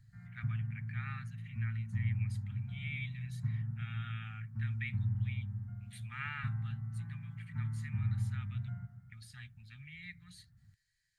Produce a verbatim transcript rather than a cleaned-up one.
trabalho para casa, finalizei umas planilhas, uh, também concluí uns mapas. Então, meu final de semana, sábado, eu saí com os amigos,